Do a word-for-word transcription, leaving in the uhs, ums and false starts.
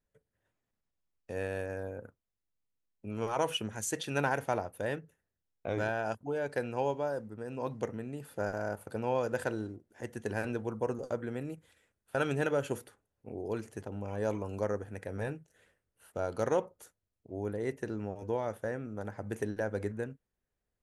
آه ما اعرفش، ما حسيتش ان انا عارف العب، فاهم؟ ايوه. فاخويا كان هو بقى بما انه اكبر مني ف... فكان هو دخل حته الهاند بول برضه قبل مني. فانا من هنا بقى شفته وقلت طب ما يلا نجرب احنا كمان. فجربت ولقيت الموضوع، فاهم؟ انا حبيت اللعبه جدا.